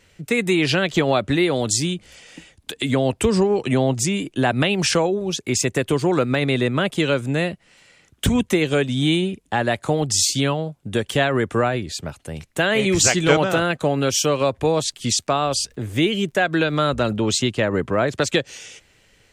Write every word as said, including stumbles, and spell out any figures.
Des gens qui ont appelé ont dit, ils ont toujours, ils ont dit la même chose et c'était toujours le même élément qui revenait. Tout est relié à la condition de Carey Price, Martin. Tant et aussi longtemps qu'on ne saura pas ce qui se passe véritablement dans le dossier Carey Price, parce que